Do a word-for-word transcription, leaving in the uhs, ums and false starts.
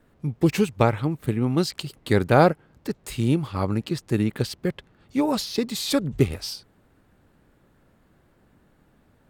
بہٕ چھس برہم فلمہ منز کینٛہہ کردار تہٕ تھیم ہاونہٕ کس طریقس پیٹھ یہ اوس سیٚد سیوٚد بے حیس۔